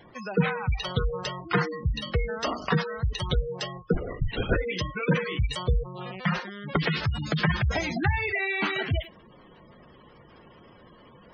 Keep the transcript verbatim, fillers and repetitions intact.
in the house. The ladies, the ladies. Hey, ladies!